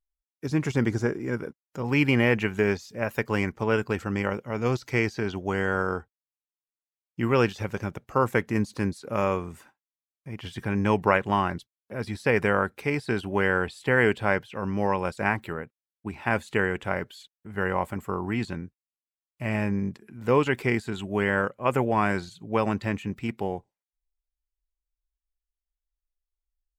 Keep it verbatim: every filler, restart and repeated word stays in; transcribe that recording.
it's interesting because it, you know, the, the leading edge of this ethically and politically for me are, are those cases where you really just have the kind of the perfect instance of just kind of no bright lines. As you say, there are cases where stereotypes are more or less accurate. We have stereotypes very often for a reason. And those are cases where otherwise well-intentioned people